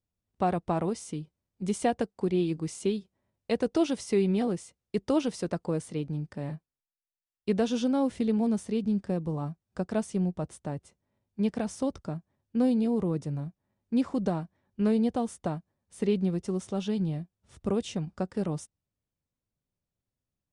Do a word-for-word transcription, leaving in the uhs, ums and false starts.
Пара поросей, десяток курей и гусей – это тоже все имелось, и тоже все такое средненькое. И даже жена у Филимона средненькая была, как раз ему подстать. Не красотка, но и не уродина, не худа, но и не толста, среднего телосложения, впрочем, как и рост.